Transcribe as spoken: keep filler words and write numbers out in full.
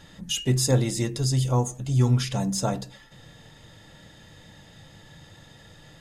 spezialisierte sich auf die Jungsteinzeit.